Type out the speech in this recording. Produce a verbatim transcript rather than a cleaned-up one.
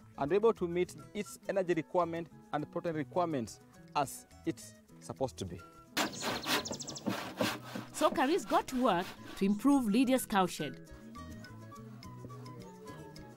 and able to meet its energy requirement and protein requirements as it's supposed to be. So Karis got to work to improve Lydia's cowshed.